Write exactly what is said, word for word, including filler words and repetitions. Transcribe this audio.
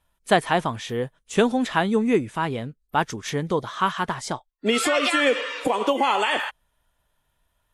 在采访时，全红婵用粤语发言，把主持人逗得哈哈大笑。你说一句广东话来。